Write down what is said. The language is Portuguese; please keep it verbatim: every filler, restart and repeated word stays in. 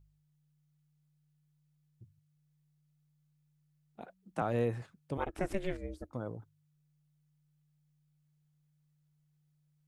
Ah, tá, é. Tomara que você se divirta com ela.